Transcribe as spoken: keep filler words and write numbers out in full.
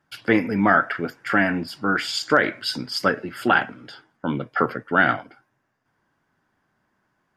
faintly marked with transverse stripes and slightly flattened from the perfect round.